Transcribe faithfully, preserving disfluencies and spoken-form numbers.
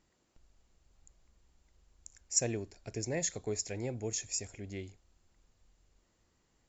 салют а ты знаешь в какой стране больше всех людей